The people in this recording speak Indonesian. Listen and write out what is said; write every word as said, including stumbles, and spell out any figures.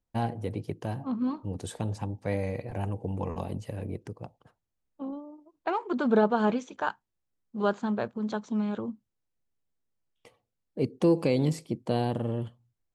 jadi kita Mhm. memutuskan sampai Ranukumbolo aja gitu Kak. Oh, emang butuh berapa hari sih Kak buat sampai puncak Semeru? Itu kayaknya sekitar